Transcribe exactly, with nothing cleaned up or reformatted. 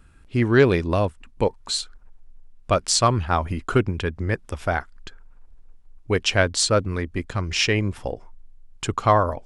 He really loved books, but somehow he couldn't admit the fact, which had suddenly become shameful to Carl.